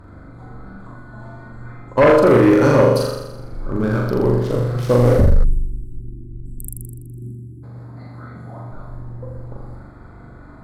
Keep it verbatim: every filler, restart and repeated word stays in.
Oh, it's already out. I may have to workshop for somewhere.